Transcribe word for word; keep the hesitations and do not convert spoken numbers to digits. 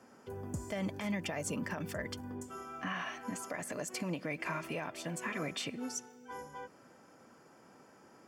Then energizing comfort. Ah, Nespresso has too many great coffee options. How do I choose?